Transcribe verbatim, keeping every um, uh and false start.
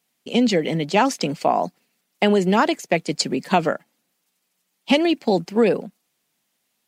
injured in a jousting fall and was not expected to recover. Henry pulled through.